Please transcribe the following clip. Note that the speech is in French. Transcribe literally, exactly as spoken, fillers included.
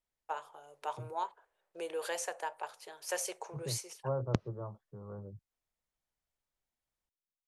par, heu, par OK. mois, mais le reste, ça t'appartient. Ça, c'est cool OK. aussi ça. Ouais, ça c'est bien parce que ouais, ouais.